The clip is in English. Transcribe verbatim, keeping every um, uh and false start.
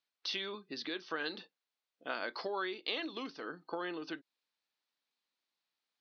to his good friend uh, Corey and Luther. Corey and Luther